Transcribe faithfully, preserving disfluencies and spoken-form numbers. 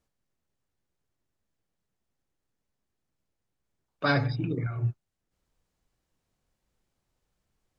Pá, que legal.